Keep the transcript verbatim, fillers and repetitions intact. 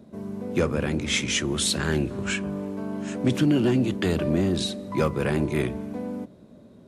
یا به رنگ شیشه و سنگ باشه، میتونه رنگ قرمز یا به رنگ